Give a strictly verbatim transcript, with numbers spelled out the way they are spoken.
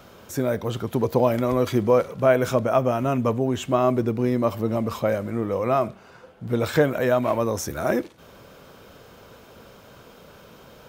סיני, כמו שכתוב בתורה, הנה אנוכי בא אליך באב הענן, בעבור ישמע העם בדברי עמך וגם בך יאמינו לעולם, ולכן היה מעמד הר סיני.